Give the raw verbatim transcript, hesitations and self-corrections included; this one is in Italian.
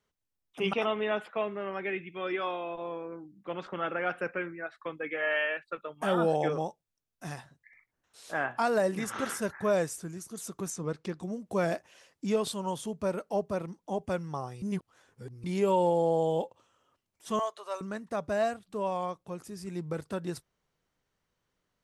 Finché non mi nascondono, magari tipo io conosco una ragazza e poi mi nasconde che è stato un È maschio. uomo. Eh. Eh. Allora, il discorso è questo, il discorso è questo perché comunque io sono super open, open mind, io sono totalmente aperto a qualsiasi libertà di espressione